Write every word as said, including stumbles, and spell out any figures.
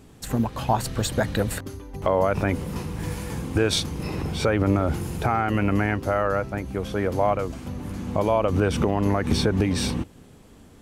From a cost perspective? Oh, I think this saving the time and the manpower, I think you'll see a lot of a lot of this going, like you said, these